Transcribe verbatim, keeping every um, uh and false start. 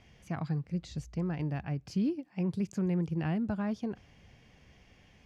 Ist ja auch ein kritisches Thema in der I T, eigentlich zunehmend in allen Bereichen.